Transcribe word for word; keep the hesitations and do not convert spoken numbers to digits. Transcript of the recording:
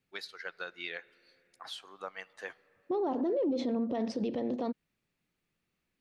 Questo c'è da dire, assolutamente. Ma guarda, a me invece non penso dipenda tanto